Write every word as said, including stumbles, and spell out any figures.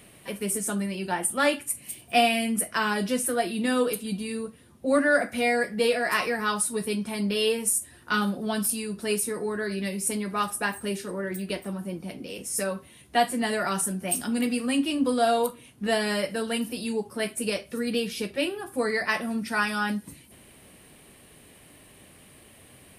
if this is something that you guys liked. And uh, just to let you know, if you do order a pair, they are at your house within ten days. Um, once you place your order, you know, you send your box back, place your order, you get them within ten days. So that's another awesome thing. I'm going to be linking below the, the link that you will click to get three day shipping for your at-home try-on.